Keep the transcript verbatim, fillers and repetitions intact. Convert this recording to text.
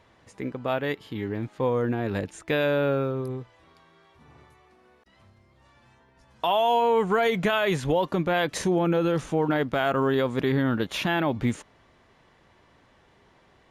Let's think about it. Here in Fortnite, let's go. Alright guys, welcome back to another Fortnite Battle Royale video here on the channel. Before